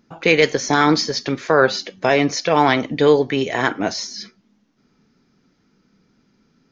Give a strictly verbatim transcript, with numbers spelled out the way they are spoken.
Updated the sound system first by installing Dolby Atmos.